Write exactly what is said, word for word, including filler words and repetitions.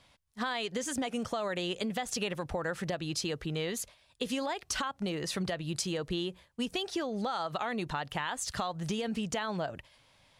Hi, this is Megan Cloherty, investigative reporter for W T O P News. If you like top news from W T O P, we think you'll love our new podcast called The D M V Download.